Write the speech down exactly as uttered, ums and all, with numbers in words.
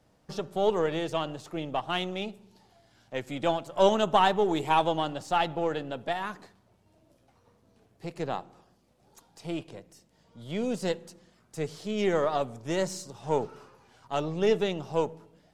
worship folder. It is on the screen behind me. If you don't own a Bible, we have them on the sideboard in the back. Pick it up. Take it. Use it to hear of this hope, a living hope